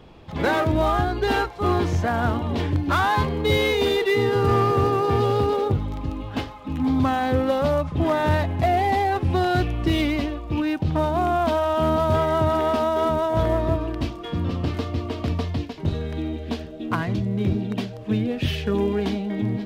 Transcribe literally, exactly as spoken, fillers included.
that wonderful sound. I need you, my love, wherever, dear, we part. I need reassuring